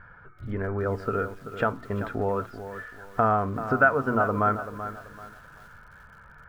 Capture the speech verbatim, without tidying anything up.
you know, we all sort of jumped in towards. Um, so that was another moment.